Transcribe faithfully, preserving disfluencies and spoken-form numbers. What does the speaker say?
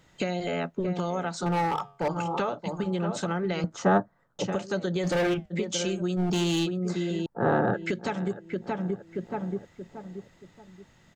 che appunto ora sono a Porto e quindi non sono a Lecce. Ho portato dietro il P C, quindi, quindi eh, più tardi, più tardi, più tardi, più tardi, più tardi.